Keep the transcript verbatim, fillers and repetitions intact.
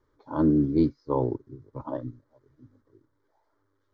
canfuddol yw'r rhain ar hyn o bryd.